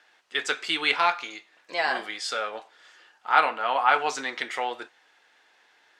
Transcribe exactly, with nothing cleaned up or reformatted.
it's a Pee Wee hockey yeah. movie, so I don't know. I wasn't in control of the